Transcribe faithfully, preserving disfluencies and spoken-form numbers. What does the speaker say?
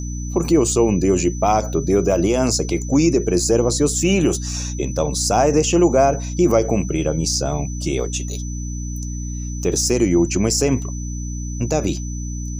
Porque eu sou um Deus de pacto, Deus de aliança, que cuida e preserva seus filhos. Então sai deste lugar e vai cumprir a missão que eu te dei. Terceiro e último exemplo. Davi.